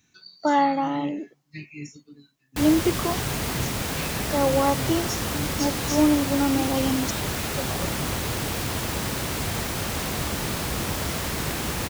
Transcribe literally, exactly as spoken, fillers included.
paralímpico, Kawakis no obtuvo ninguna medalla en estos Juegos.